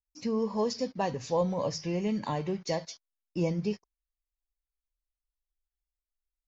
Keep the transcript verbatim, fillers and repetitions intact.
two hosted by the former Australian Idol judge Ian Dick.